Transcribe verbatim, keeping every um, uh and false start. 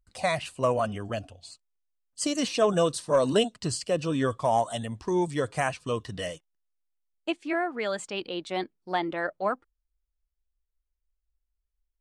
cash flow on your rentals. See the show notes for a link to schedule your call and improve your cash flow today. If you're a real estate agent, lender, or